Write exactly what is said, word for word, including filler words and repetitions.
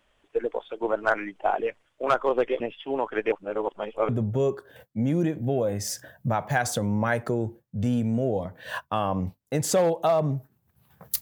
le possa governare l'Italia. Una cosa che nessuno credeva ne ero mai fatto. The book Muted Voice by Pastor Michael D. Moore. Um, and so um,